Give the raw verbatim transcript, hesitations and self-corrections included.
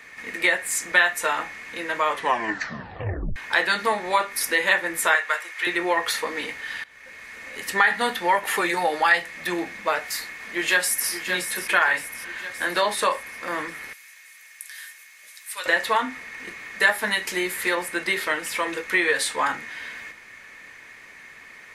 It gets better in about one. I don't know what they have inside, but it really works for me. It might not work for you or might do, but you just, you just need to try. Just, and also, um, for that one, it definitely feels the difference from the previous one.